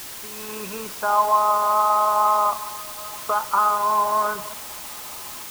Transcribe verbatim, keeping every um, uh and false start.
فيه سواء فأنت